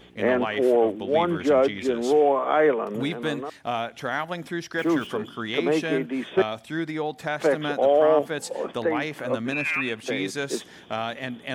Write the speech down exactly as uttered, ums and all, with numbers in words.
in and the life of believers in Jesus. In Island, We've been uh, traveling through Scripture from creation, uh, through the Old Testament, the prophets, the life and the ministry of Jesus, uh, and, and